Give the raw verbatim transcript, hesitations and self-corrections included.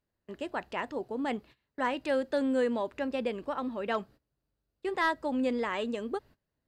kế hoạch trả thù của mình, loại trừ từng người một trong gia đình của ông hội đồng. Chúng ta cùng nhìn lại những bức